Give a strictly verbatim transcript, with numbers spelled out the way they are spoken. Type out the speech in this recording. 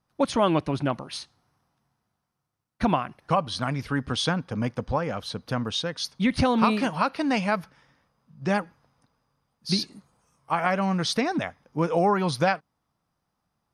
What's wrong with those numbers? Come on. Cubs, ninety-three percent to make the playoffs September sixth. You're telling me... How can, how can they have that... The, I, I don't understand that. With Orioles that